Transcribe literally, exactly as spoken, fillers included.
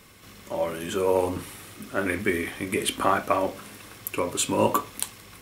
or on his own, and he'd be, he'd get his pipe out to have a smoke.